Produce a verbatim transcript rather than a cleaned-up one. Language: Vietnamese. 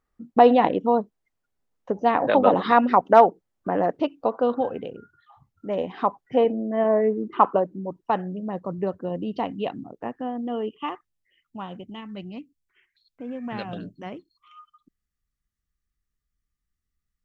bay nhảy thôi. Thực ra cũng dạ không vâng. phải là ham học đâu, mà là thích có cơ hội để để học thêm. Uh, học là một phần nhưng mà còn được uh, đi trải nghiệm ở các uh, nơi khác ngoài Việt Nam mình ấy. Thế nhưng mà dạ vâng. đấy